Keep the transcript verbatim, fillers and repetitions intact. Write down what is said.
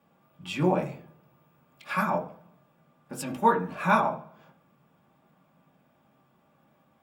Joy. How? That's important. How?